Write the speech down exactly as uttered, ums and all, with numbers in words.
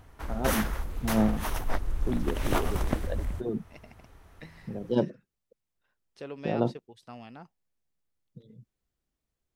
हाँ तो ये अरे तो गजब। चलो मैं चलो। आपसे पूछता हूँ, है ना।